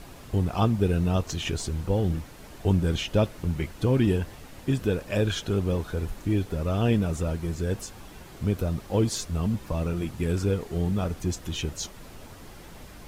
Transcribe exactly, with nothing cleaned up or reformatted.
und andere nazische Symbolen. Und der Stadt von Victoria ist der erste, welcher vierte rein als ein Gesetz mit einer Ausnahme für religiöse und artistische Zwecke.